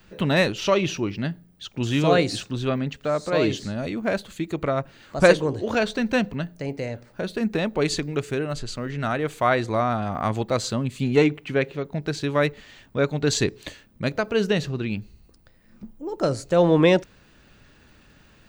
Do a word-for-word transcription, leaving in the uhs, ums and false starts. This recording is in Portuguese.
Né? Só isso hoje, né? Exclusiva, isso. Exclusivamente para isso, isso, né? Aí o resto fica para... O resto, o resto tem tempo, né? Tem tempo. O resto tem tempo. Aí segunda-feira na sessão ordinária faz lá a, a votação, enfim. E aí o que tiver que acontecer vai, vai acontecer. Como é que tá a presidência, Rodriguinho? Lucas, até o momento...